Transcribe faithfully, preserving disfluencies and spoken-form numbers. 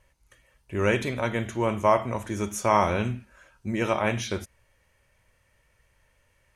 Die Ratingagenturen warten auf diese Zahlen, um ihre Einschätzung